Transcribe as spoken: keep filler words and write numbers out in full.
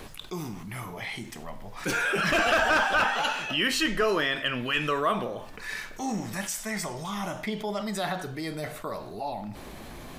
Ooh, no, I hate the Rumble. You should go in and win the Rumble. Ooh, that's there's a lot of people. That means I have to be in there for a long